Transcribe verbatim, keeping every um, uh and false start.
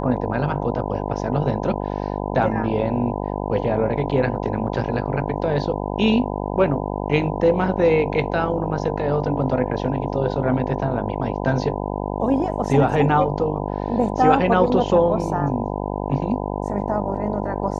con el tema de las mascotas, puedes pasearlos dentro. También puedes llegar a la hora que quieras, no tiene muchas reglas con respecto a eso. Y bueno, en temas de que está uno más cerca de otro en cuanto a recreaciones y todo eso, realmente están a la misma distancia. Oye, o si sea, vas en auto, si vas en auto son... Uh-huh. Se me estaba ocurriendo otra cosa.